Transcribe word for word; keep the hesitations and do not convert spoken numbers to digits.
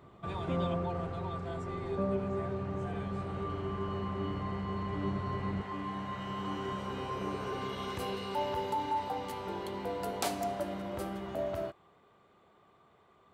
Qué bonito los morros, ¿no? Como están así,